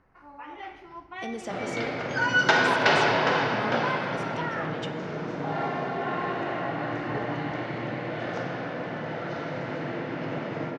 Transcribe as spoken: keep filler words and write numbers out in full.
In this episode,